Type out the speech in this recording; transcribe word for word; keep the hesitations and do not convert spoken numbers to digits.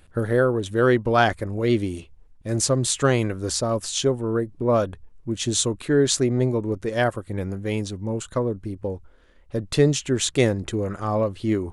Her hair was very black and wavy, and some strain of the South's chivalric blood, which is so curiously mingled with the African in the veins of most colored people, had tinged her skin to an olive hue.